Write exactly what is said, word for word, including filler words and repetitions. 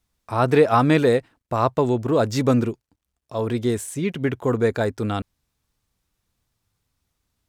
ಆದ್ರೆ ಆಮೇಲೆ ಪಾಪ ಒಬ್ರು ಅಜ್ಜಿ ಬಂದ್ರು, ಅವ್ರಿಗೆ ಸೀಟ್ ಬಿಟ್ಕೊಡ್ಬೇಕಾಯ್ತು ನಾನು.